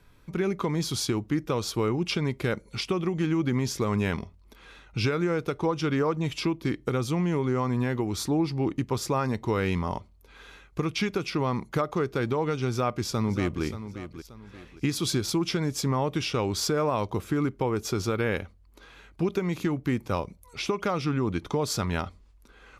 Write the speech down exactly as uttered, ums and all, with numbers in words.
Prilikom Isus je upitao svoje učenike što drugi ljudi misle o njemu. Želio je također i od njih čuti razumiju li oni njegovu službu i poslanje koje je imao. Pročitat ću vam kako je taj događaj zapisan u Bibliji. Isus je s učenicima otišao u sela oko Filipove Cezareje. Putem ih je upitao, što kažu ljudi, tko sam ja?